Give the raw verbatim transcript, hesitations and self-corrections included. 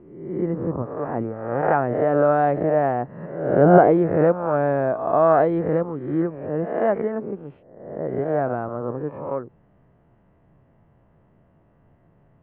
لسه عالية يعني اللي هو كده يلا اي كلام اه اي كلام وتجيله مش عارف ايه هتلاقي نفسك مش الدنيا ما ظبطتش خالص.